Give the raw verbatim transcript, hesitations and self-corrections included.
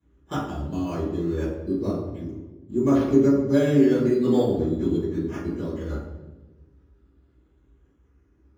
My dear, good luck to you. You must get up very early in the morning to look at this photographer.